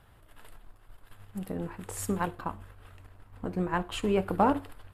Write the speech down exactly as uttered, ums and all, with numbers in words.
ندير واحد نص معلقه، هاد المعالق شويه كبار